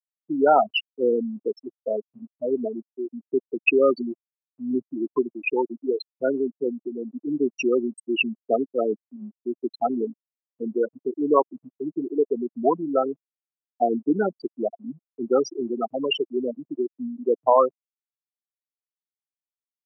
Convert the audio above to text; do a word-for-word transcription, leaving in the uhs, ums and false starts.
Ja, ähm, das ist halt 'n Teil meines Lebens. Jersey, nicht diese komische Show, die ihr aus dem Fernsehen kennt, sondern die Insel Jersey zwischen Frankreich und Großbritannien. Und der hatte Urlaub und die bringt den Urlaub damit monatelang ein Dinner zu planen und das in seiner Heimatstadt Vietnam.